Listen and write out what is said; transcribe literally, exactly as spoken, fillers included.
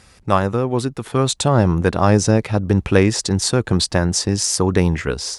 Neither was it the first time that Isaac had been placed in circumstances so dangerous.